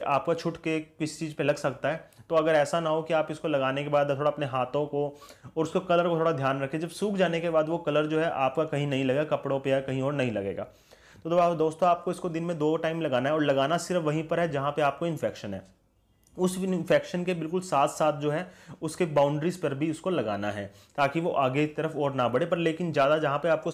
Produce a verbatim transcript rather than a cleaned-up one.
आपका छुट के किस चीज़ पे लग सकता है। तो अगर ऐसा ना हो कि आप इसको लगाने के बाद थोड़ा अपने हाथों को और उसको कलर को थोड़ा ध्यान रखें, जब सूख जाने के बाद वो कलर जो है आपका कहीं नहीं लगेगा, कपड़ों पे या कहीं और नहीं लगेगा। तो दोस्तों आपको इसको दिन में दो टाइम लगाना है और लगाना सिर्फ वहीं पर है जहाँ पे आपको इन्फेक्शन है। उस इन्फेक्शन के बिल्कुल साथ साथ जो है उसके बाउंड्रीज पर भी उसको लगाना है ताकि वो आगे की तरफ और ना बढ़े, पर लेकिन ज़्यादा जहाँ पे आपको